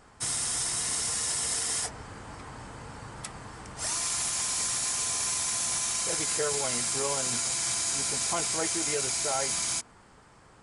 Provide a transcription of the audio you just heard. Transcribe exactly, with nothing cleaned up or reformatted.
Gotta be careful when you're drilling. You can punch right through the other side.